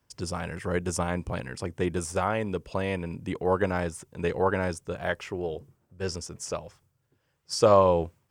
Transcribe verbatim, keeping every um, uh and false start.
designers, right? Design planners. Like they design the plan and the organize and they organize the actual business itself. So